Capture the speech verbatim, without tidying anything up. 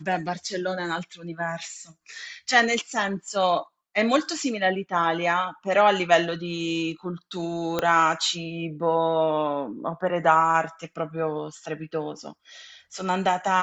Beh, Barcellona è un altro universo. Cioè, nel senso, è molto simile all'Italia, però a livello di cultura, cibo, opere d'arte, è proprio strepitoso. Sono andata